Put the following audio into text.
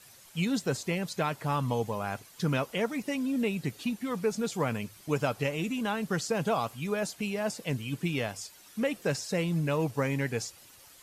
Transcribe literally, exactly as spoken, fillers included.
Use the Stamps dot com mobile app to mail everything you need to keep your business running with up to eighty-nine percent off U S P S and U P S. Make the same no-brainer decision.